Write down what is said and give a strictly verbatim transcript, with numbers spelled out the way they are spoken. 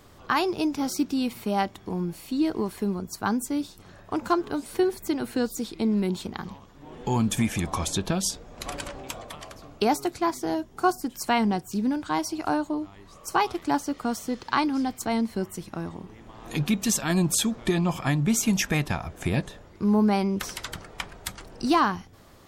Ein Intercity fährt um vier Uhr fünfundzwanzig und kommt um fünfzehn Uhr vierzig in München an. Und wie viel kostet das? Erste Klasse kostet zweihundertsiebenunddreißig Euro, zweite Klasse kostet hundertzweiundvierzig Euro. Gibt es einen Zug, der noch ein bisschen später abfährt? Moment. Ja,